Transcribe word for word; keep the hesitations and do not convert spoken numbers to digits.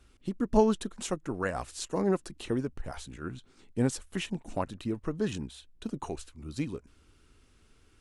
He proposed to construct a raft strong enough to carry the passengers and a sufficient quantity of provisions to the coast of New Zealand.